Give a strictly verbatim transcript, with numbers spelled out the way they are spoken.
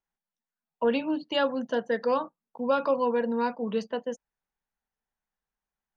Hori guztia bultzatzeko, Kubako gobernuak ureztatze zuen.